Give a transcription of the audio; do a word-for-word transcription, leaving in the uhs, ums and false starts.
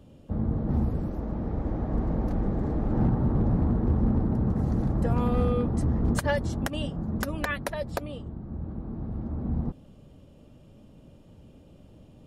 Don't touch me. Do not touch me.